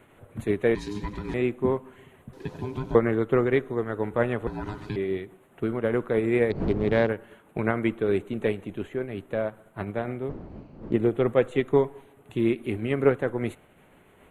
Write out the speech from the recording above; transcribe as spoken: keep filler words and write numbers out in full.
secretario médico, con el doctor Greco que me acompaña, fue que tuvimos la loca idea de generar un ámbito de distintas instituciones y está andando, y el doctor Pacheco, que es miembro de esta comisión.